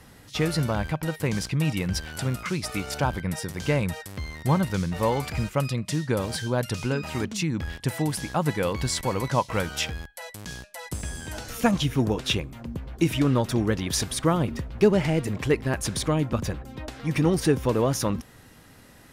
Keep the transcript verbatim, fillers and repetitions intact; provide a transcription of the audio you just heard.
chosen by a couple of famous comedians to increase the extravagance of the game. One of them involved confronting two girls who had to blow through a tube to force the other girl to swallow a cockroach. Thank you for watching. If you're not already subscribed, go ahead and click that subscribe button. You can also follow us on